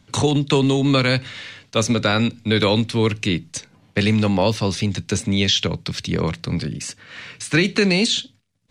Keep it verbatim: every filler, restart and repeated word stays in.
Kontonummern, dass man dann nicht Antwort gibt. Weil im Normalfall findet das nie statt auf diese Art und Weise. Das Dritte ist,